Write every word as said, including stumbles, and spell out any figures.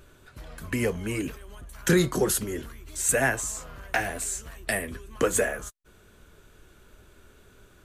Be a meal, three-course meal, sass, ass, and pizzazz.